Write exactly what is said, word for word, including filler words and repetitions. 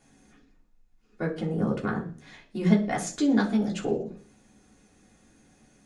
broke in the old man. "You had best do nothing at all."